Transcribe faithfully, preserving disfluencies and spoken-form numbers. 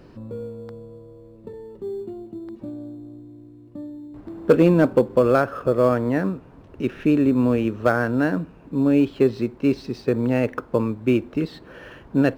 Πριν από πολλά χρόνια η φίλη μου η Βάνα μου είχε ζητήσει σε μια εκπομπή της να